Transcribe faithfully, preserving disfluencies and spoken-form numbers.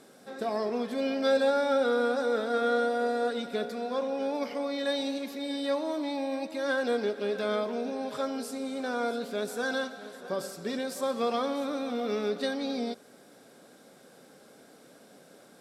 تعرج الملائكة والروح إليه في يوم كان مقداره خمسين ألف سنة فاصبر صبرا جميلا.